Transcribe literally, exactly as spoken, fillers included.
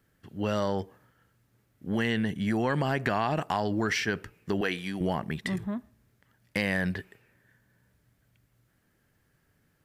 well, when you're my God, I'll worship the way you want me to. Mm-hmm. And